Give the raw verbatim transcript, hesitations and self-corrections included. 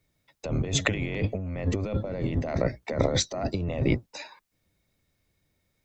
També escrigué un mètode per a guitarra, que restà inèdit.